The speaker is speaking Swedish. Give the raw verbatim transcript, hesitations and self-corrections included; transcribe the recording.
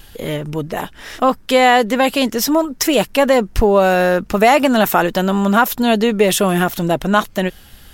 eh, bodde. Och eh, det verkar inte som hon tvekade på, på vägen i alla fall, utan om hon haft några dubier så har hon haft dem där på natten.